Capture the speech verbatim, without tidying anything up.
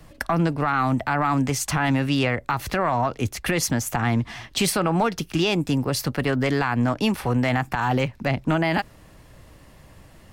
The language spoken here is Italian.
on the ground around this time of year. After all, it's Christmas time. Ci sono molti clienti in questo periodo dell'anno, in fondo è Natale. Beh, non è Natale.